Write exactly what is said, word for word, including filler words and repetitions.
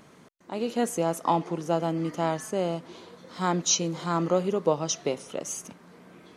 اگه کسی از آمپول زدن میترسه همچین همراهی رو باهاش بفرستین.